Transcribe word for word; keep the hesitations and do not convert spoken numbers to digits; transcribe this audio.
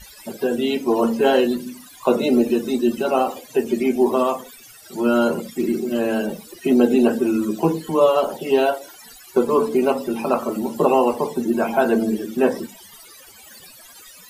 التأليف ووسائل قديمة جديدة جرى تجريبها وفي في مدينة القدس، وهي تدور في نفس الحلقة المفرغة وتصل إلى حالة من الإفلاس.